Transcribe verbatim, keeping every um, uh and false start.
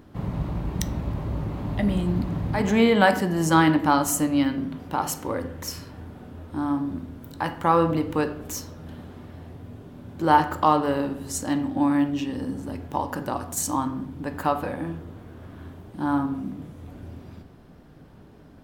I mean, I'd really like to design a Palestinian passport. Um, I'd probably put black olives and oranges, like polka dots, on the cover. Um,